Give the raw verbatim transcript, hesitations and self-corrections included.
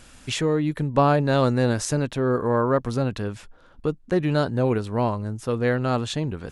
Sure, you can buy now and then a senator or a representative, but they do not know it is wrong, and so they are not ashamed of it.